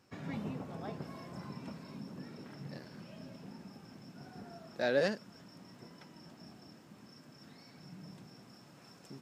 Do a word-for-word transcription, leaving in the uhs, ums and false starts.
For you, the light. Yeah. That it?